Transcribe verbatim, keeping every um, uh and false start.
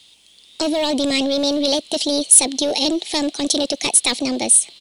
Overall demand remained relatively subdued and firms continued to cut staff numbers.